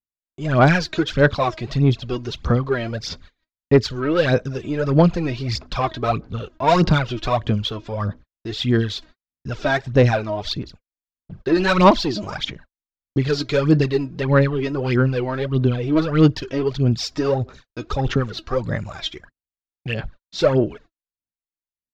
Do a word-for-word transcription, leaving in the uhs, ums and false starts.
you know, as Coach Faircloth continues to build this program, it's it's really, you know, the one thing that he's talked about all the times we've talked to him so far this year is the fact that they had an off season. They didn't have an off season last year because of COVID. They didn't. They weren't able to get in the weight room. They weren't able to do it. He wasn't really to, able to instill the culture of his program last year. Yeah. So